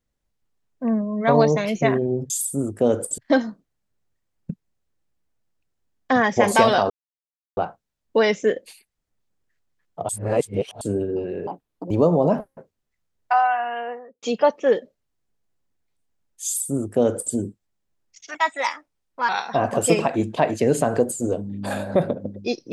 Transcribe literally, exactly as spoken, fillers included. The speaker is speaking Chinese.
嗯，让我想一下。中途四个字，啊，我想好想到了，了，我也是。呃，那也是你问我啦，呃，几个字？四个字四个字啊？哇啊，可是它，OK，以它以前是三个字的，以